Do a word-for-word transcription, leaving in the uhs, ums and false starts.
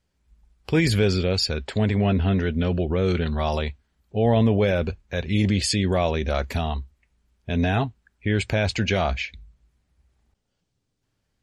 Please visit us at twenty-one hundred Noble Road in Raleigh or on the web at e b c raleigh dot com. And now, here's Pastor Josh.